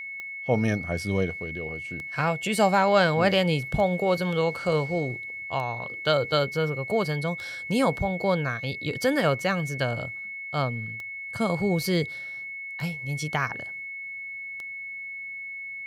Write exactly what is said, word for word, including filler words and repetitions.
后面还是会回流回去。好，举手发问，威廉，你碰过这么多客户哦的的这个过程中，你有碰过哪一有真的有这样子的嗯客户是哎年纪大了，